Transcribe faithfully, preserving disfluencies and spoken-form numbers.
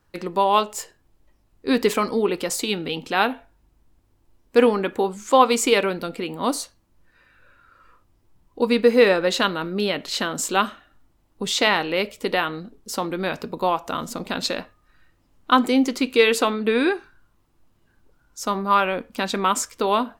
globalt utifrån olika synvinklar beroende på vad vi ser runt omkring oss. Och vi behöver känna medkänsla och kärlek till den som du möter på gatan som kanske antingen inte tycker som du, som har kanske mask då,